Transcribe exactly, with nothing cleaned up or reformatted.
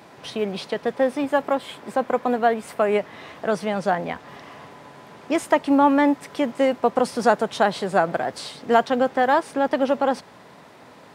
przyjęliście te tezy i zaproponowali swoje rozwiązania. Jest taki moment, kiedy po prostu za to trzeba się zabrać. Dlaczego teraz? Dlatego, że po raz